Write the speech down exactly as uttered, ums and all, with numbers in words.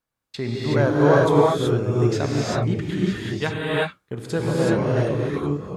Tim, du er på et ikke sammen med Ibi. Ja, ja. Kan du fortælle mig, hvordan det går ud?